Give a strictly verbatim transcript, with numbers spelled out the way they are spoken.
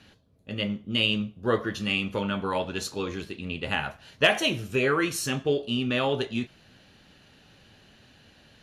and then name, brokerage name, phone number, all the disclosures that you need to have. That's a very simple email that you